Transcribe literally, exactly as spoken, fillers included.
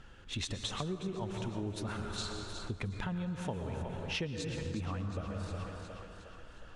She steps hurriedly off towards the house, her companion following, Shenzi behind both.